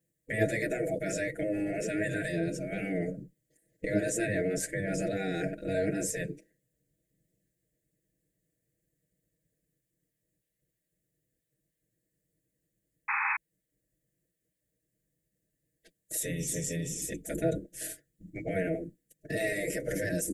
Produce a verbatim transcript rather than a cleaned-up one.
Fíjate que tampoco sé cómo se bailaría eso, pero igual estaría más curiosa la, la de Brasil. Sí, sí, sí, sí, sí, total. Bueno, eh, ¿qué prefieres?